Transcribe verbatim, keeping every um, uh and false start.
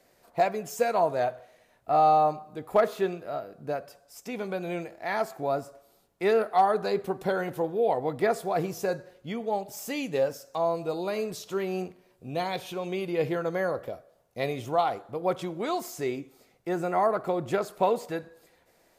Having said all that, um, the question uh, that Stephen Ben-Nun asked was, are they preparing for war? Well, guess what? He said, you won't see this on the lamestream national media here in America. And he's right. But what you will see is an article just posted